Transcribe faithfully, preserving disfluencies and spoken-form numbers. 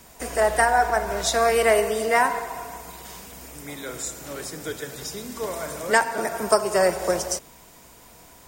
Se trataba cuando yo era edila. ¿mil novecientos ochenta y cinco? No, no, un poquito después.